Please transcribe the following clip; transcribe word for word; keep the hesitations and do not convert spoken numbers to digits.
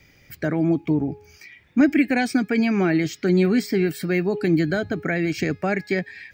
второму туру. Мы прекрасно понимали, что не выставив своего кандидата, правящая партия